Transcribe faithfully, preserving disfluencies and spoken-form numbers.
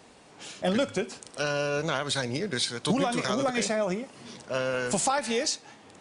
En lukt het? Uh, nou, we zijn hier, dus tot hoe lang, nu toe gaan hoe lang is hij al hier? Uh, For five years?